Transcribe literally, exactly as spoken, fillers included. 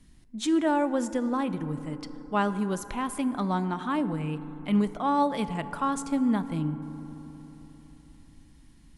Judar was delighted with it while he was passing along the highway, and withal it had cost him nothing.